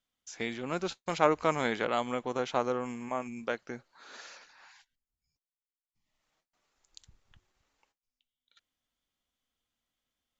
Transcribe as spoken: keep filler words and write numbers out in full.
সেই জন্যই তো শাহরুখ খান হয়েছে, আর আমরা কোথায় সাধারণ মান ব্যক্তি।